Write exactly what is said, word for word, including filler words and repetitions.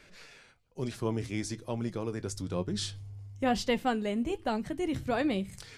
Und ich freue mich riesig, Amelie Gallaudet, dass du da bist. Ja, Stefan Lendi, danke dir, ich freue mich.